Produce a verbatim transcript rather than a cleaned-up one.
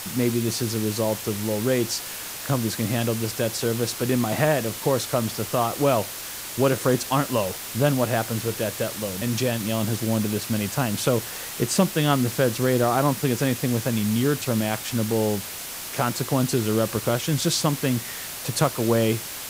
maybe this is a result of low rates. Companies can handle this debt service. But in my head, of course, comes the thought, well, what if rates aren't low? Then what happens with that debt load? And Janet Yellen has warned of this many times. So it's something on the Fed's radar. I don't think it's anything with any near-term actionable consequences or repercussions, just something to tuck away